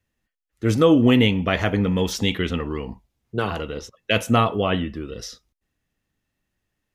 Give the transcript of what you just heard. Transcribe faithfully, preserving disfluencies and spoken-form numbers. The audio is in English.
there's no winning by having the most sneakers in a room. No. Out of this. Like, that's not why you do this.